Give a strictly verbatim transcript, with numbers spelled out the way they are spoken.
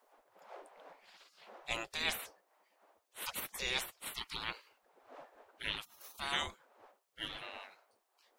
In this sixtieth sitting, we still um,